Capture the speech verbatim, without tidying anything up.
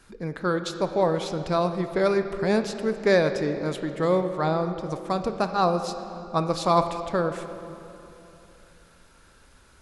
encouraged the horse until he fairly pranced with gaiety as we drove round to the front of the house on the soft turf.